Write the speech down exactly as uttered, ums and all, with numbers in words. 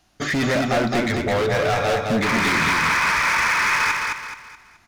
viele alte Gebäude erhalten geblieben.